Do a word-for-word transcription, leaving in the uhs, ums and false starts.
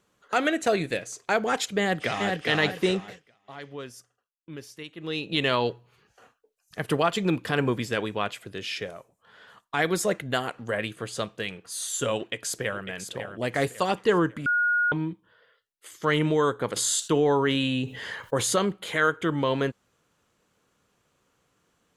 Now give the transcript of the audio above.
I'm going to tell you this. I watched Mad God, Mad God and I think God. I was mistakenly, you know, after watching the kind of movies that we watch for this show, I was like not ready for something so experimental. Experiment, like I thought there would be some framework of a story or some character moment